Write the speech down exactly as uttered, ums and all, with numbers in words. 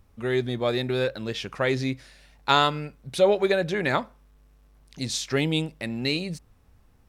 agree with me by the end of it, unless you're crazy. Um, so what we're going to do now is streaming and needs.